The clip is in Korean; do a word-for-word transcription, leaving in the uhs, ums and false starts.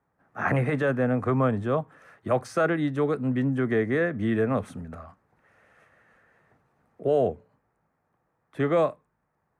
많이 회자되는 금언이죠. 역사를 잊은 민족에게 미래는 없습니다. 오, 제가